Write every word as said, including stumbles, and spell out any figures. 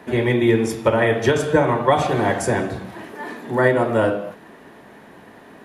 became Indians, but I had just done a Russian accent right on the